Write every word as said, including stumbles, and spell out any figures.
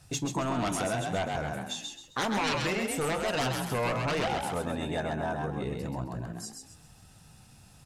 پیش میکنه و مسئلهش برطرف بشه. اما بریم سراغ رفتارهای افراد نگران درباره اعتماد به نفس.